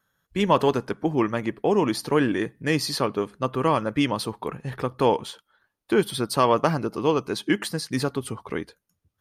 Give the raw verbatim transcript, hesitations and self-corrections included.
Piimatoodete puhul mängib olulist rolli neis sisalduv naturaalne piimasuhkur ehk laktoos. Tööstused saavad vähendada toodetes üksnes lisatud suhkruid.